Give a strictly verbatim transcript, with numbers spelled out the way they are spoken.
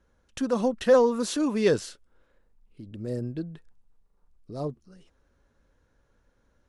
To the Hotel Vesuvius," he demanded, loudly.